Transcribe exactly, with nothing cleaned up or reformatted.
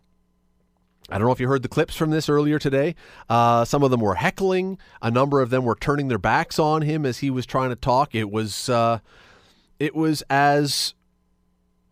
I don't know if you heard the clips from this earlier today. Uh, some of them were heckling. A number of them were turning their backs on him as he was trying to talk. It was, uh, it was as